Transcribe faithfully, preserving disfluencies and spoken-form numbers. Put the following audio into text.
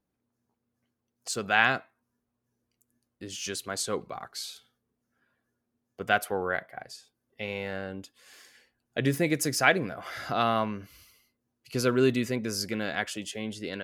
So that is just my soapbox. But that's where we're at, guys. And I do think it's exciting, though, um, because I really do think this is going to actually change the N